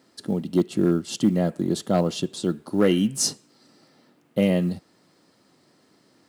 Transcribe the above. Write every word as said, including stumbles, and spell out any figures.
It's going to get your student athlete scholarships, their grades, and